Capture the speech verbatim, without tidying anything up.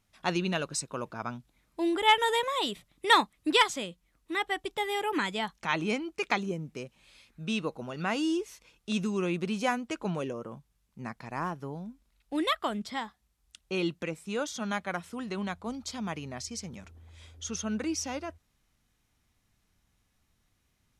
Adivina lo que se colocaban. ¿Un grano de maíz? No, ya sé. Una pepita de oro maya. Caliente, caliente. Vivo como el maíz y duro y brillante como el oro. Nacarado. ¿Una concha? El precioso nácar azul de una concha marina, sí señor. Su sonrisa era